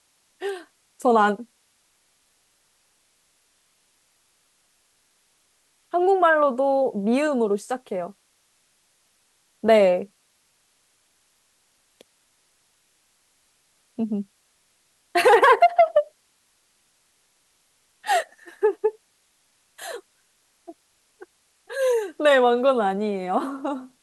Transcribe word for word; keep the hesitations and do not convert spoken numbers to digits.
전 안, 한국말로도 미음으로 시작해요. 네. 네, 먼 건 아니에요.